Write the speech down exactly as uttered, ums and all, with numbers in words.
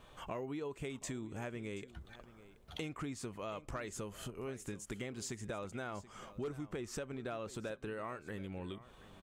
Are we okay to having a increase of uh, price? So, for instance, the games are sixty dollars now. What if we pay seventy dollars so that there aren't any more loot?